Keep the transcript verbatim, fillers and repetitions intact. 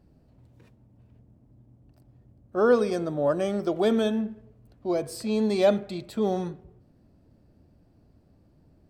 Early in the morning, the women who had seen the empty tomb